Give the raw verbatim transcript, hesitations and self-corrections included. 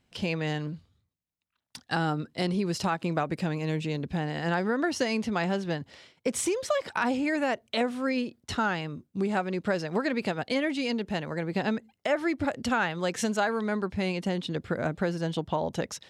came in, um, and he was talking about becoming energy independent. And I remember saying to my husband, it seems like I hear that every time we have a new president. We're going to become energy independent. We're going to become every time, like since I remember paying attention to pre- uh, presidential politics.